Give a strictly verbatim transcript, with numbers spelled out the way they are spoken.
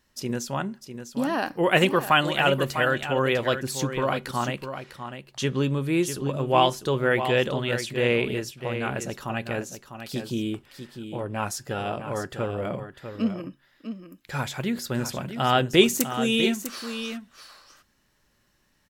Seen this one? Seen this one? Yeah. Or I think yeah. we're finally out of the territory of like the super iconic, super iconic Ghibli movies. Ghibli movies while still very while good, still Only very Yesterday good. is probably not as iconic as iconic Kiki, Kiki or Nausicaa or, or Totoro. Or Totoro. Mm-hmm. Mm-hmm. Gosh, how do you explain Gosh, this one? Explain uh, this basically, one? Uh, basically,